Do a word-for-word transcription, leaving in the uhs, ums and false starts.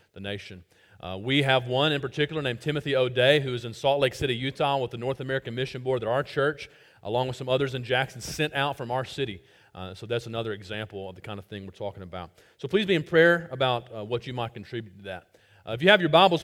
the nation. Uh, we have one in particular named Timothy O'Day, who is in Salt Lake City, Utah, with the North American Mission Board that our church, along with some others in Jackson, sent out from our city. Uh, so that's another example of the kind of thing we're talking about. So please be in prayer about uh, what you might contribute to that. Uh, if you have your Bibles,